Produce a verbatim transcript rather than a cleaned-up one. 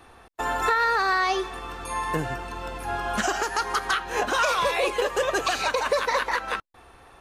Hi. Hi.